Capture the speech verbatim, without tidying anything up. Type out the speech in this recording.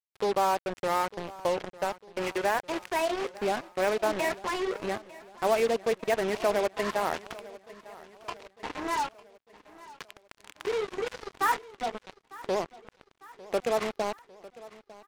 School bus and truck and boat and stuff. Can you do that? And planes? Yeah, we're already done that. Airplanes? Yeah. I want you to play together and you tell her what things are. No. Cool. Look it up yourself. Look it up yourself.